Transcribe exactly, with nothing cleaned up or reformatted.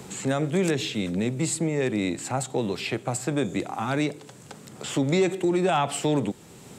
სინამდვილეში ნებისმიერი სასკოლო შეფასებები არის სუბიექტური და აბსურდული.